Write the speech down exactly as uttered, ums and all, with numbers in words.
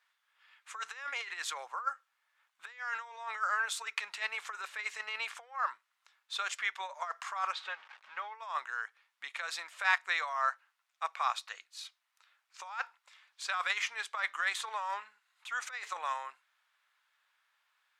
For them it is over. They are no longer earnestly contending for the faith in any form. Such people are Protestant no longer, because in fact they are apostates. Thought: salvation is by grace alone, through faith alone,